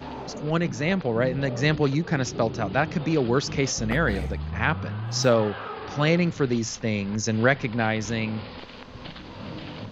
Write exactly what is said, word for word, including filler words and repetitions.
It's one example, right? And the example you kind of spelt out, that could be a worst case scenario that could happen. So planning for these things and recognizing